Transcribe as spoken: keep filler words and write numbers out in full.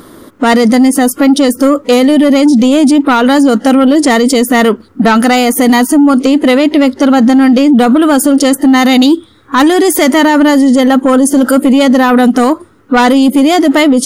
వారిద్దరిని సస్పెండ్ చేస్తూ Eluru range DIG Palaraj ఉత్తర్వులు జారీ చేశారు. డొంకరా ఎస్ఐ నరసింహమూర్తి ప్రైవేటు వ్యక్తుల వద్ద నుండి డబ్బులు వసూలు చేస్తున్నారని అల్లూరి సీతారామరాజు జిల్లా పోలీసులకు ఫిర్యాదు రావడంతో వారు ఈ ఫిర్యాదుపై